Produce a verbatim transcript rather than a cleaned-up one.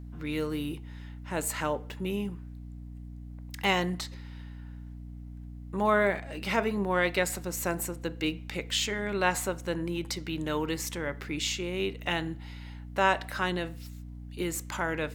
really has helped me. And more, having more, I guess, of a sense of the big picture, less of the need to be noticed or appreciate. And that kind of is part of